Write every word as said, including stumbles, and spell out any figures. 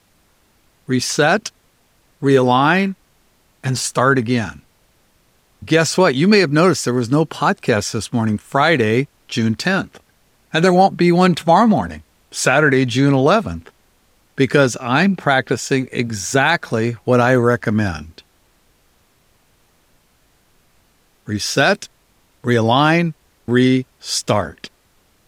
reset, realign, and start again. Guess what? You may have noticed there was no podcast this morning, Friday, June tenth. And there won't be one tomorrow morning, Saturday, June eleventh, because I'm practicing exactly what I recommend. Reset, realign, restart.